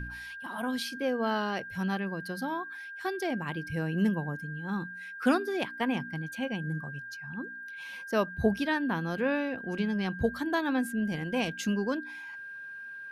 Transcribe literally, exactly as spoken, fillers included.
여러 시대와 변화를 거쳐서 현재의 말이 되어 있는 거거든요. 그런 데서 약간의, 약간의 차이가 있는 거겠죠. 그래서 복이란 단어를 우리는 그냥 복 한 단어만 쓰면 되는데 중국은